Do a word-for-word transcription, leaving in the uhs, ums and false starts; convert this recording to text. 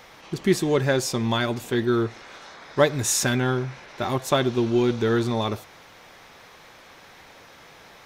This piece of wood has some mild figure right in the center. The outside of the wood, there isn't a lot of